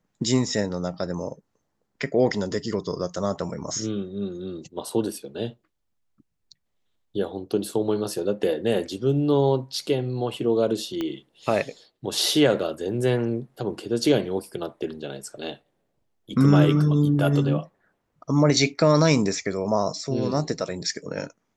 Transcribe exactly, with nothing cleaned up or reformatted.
人生の中でも結構大きな出来事だったなと思いまうんす。うんうん。まあそうですよね。いや、本当にそう思いますよ。だってね、自分の知見も広がるし、はい。もう視野が全然多分桁違いに大きくなってるんじゃないですかね。行うく前行くま、行った後でーん。は。あんまり実感はないんですけど、まあ、そうなっうん。てたらいいんですけどね。